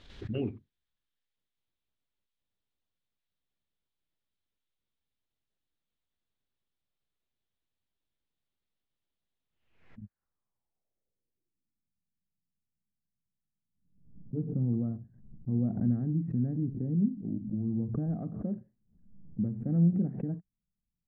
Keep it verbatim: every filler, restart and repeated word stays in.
جميل. بص، هو هو انا عندي سيناريو تاني و- وواقعي اكتر، بس انا ممكن احكي لك